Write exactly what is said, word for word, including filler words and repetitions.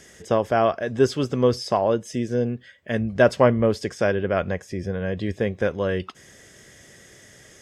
itself out. This was the most solid season, and that's why I'm most excited about next season. And I do think that like